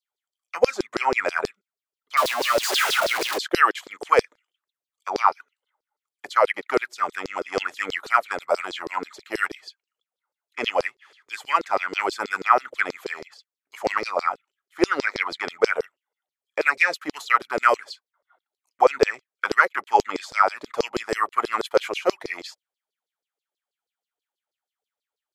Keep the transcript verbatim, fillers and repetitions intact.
I wasn't brilliant at it. I was discouraged and quit. A lot. It's hard to get good at something when the only thing you're confident about is your own insecurities. Anyway, this one time I was in the non-quitting phase, performing a lot, feeling like I was getting better, and I guess people started to notice. One day, a director pulled me aside and told me they were putting on a special showcase